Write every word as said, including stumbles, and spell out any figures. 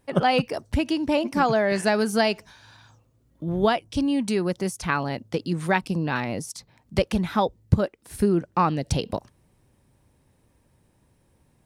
like picking paint colors. I was like, what can you do with this talent that you've recognized that can help put food on the table?